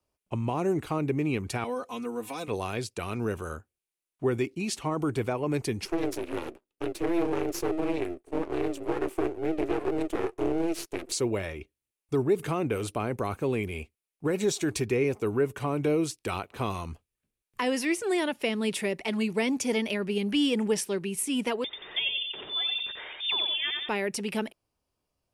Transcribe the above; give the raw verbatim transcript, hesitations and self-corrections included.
a modern condominium tower on the revitalized Don River, where the East Harbor Development and Transit Hub, Ontario Line Subway, and Portland's waterfront redevelopment are only steps away. The Riv Condos by Broccolini. Register today at the riv condos dot com. I was recently on a family trip, and we rented an Airbnb in Whistler, B C that was inspired to become